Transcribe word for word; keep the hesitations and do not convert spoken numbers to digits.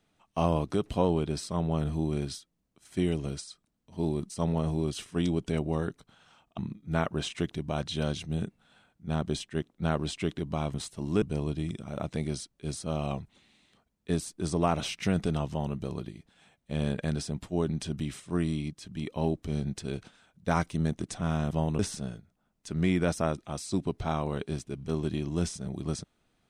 Oh, a good poet is someone who is fearless, who is someone who is free with their work, um, not restricted by judgment, not restrict, not restricted by ability. I, I think it's it's uh, it's is a lot of strength in our vulnerability, and and it's important to be free, to be open, to document the time, listen. To me, that's our, our superpower is the ability to listen. We listen.